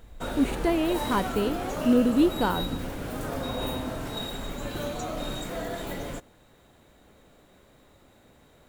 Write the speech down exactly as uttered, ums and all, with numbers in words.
उष्टये हाते नुडवी काग.